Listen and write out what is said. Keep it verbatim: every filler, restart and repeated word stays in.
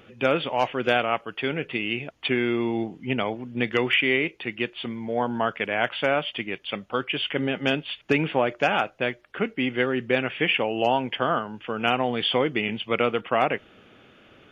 does offer that opportunity to, you know, negotiate, to get some more market access, to get some purchase commitments, things like that, that could be very beneficial long term for not only soybeans, but other products.